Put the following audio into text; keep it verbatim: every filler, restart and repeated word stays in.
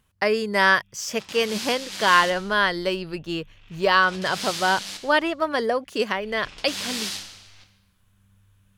ꯑꯩꯅ ꯁꯦꯀꯦꯟ ꯍꯦꯟꯗ ꯀꯥꯔ ꯑꯃ ꯂꯩꯕꯒꯤ ꯌꯥꯝꯅ ꯑꯐꯕ ꯋꯥꯔꯦꯞ ꯑꯃ ꯂꯧꯈꯤ ꯍꯥꯏꯅ ꯑꯩ ꯈꯜꯂꯤ꯫